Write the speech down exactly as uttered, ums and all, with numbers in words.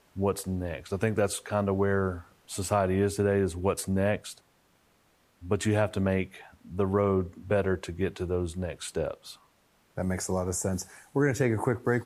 what's next. I think that's kind of where society is today, is what's next. But you have to make the road better to get to those next steps. That makes a lot of sense. We're going to take a quick break.